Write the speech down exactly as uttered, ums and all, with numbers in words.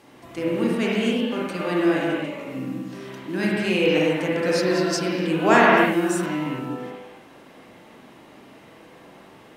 Estoy muy feliz porque, bueno, eh, no es que las interpretaciones son siempre iguales, ¿no? O sea,